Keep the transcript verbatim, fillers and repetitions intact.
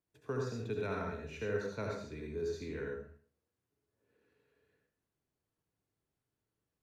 person to die in sheriff's custody this year.